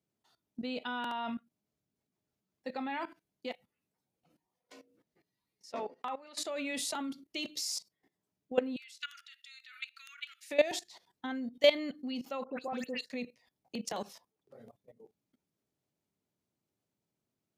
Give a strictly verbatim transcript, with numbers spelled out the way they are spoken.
the um, the camera. Yeah. So I will show you some tips when you start to do the recording first, and then we talk about the script itself.